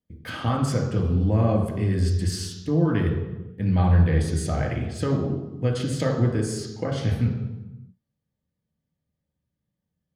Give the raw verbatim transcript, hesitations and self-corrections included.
concept of love is distorted in modern day society. So let's just start with this question.